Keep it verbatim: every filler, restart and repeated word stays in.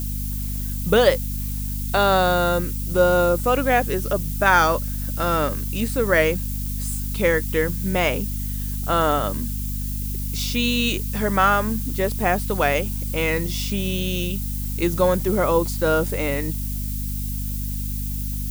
But um, the photograph is about um, Issa Rae's character, May. Um, she, her mom just passed away, and she is going through her old stuff, and